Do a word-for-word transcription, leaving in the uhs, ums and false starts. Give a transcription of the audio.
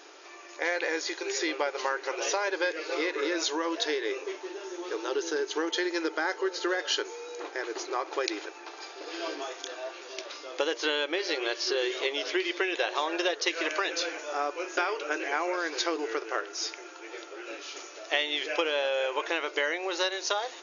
And as you can see by the mark on the side of it, it is rotating. You'll notice that it's rotating in the backwards direction, and it's not quite even. But that's uh, amazing. That's uh, and you three D printed that. How long did that take you to print? Uh, about an hour in total for the parts. And you put a, what kind of a bearing was that inside?